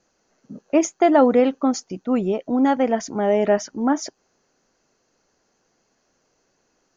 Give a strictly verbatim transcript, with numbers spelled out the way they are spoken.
Este laurel constituye una de las maderas más